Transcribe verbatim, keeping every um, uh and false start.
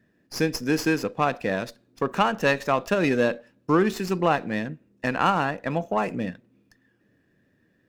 Since this is a podcast, for context, I'll tell you that Bruce is a black man and I am a white man.